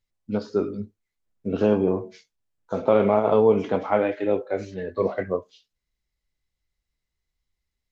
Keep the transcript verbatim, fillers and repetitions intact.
الناس الغاوي اه. كان طالع معاه أول كام حلقة كده وكان دوره حلو أوي.